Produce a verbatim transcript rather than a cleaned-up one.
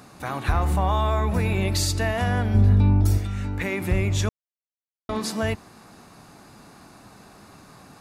Found how far we extend, paved age late.